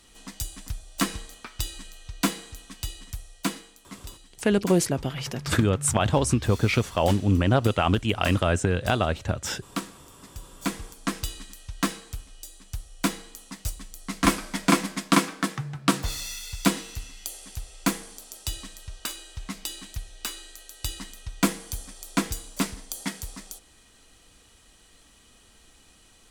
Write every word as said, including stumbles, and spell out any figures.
Philipp Rösler berichtet. Für zweitausend türkische Frauen und Männer wird damit die Einreise erleichtert.